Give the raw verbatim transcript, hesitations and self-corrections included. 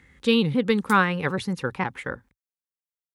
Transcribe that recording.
Jane had been crying ever since her capture.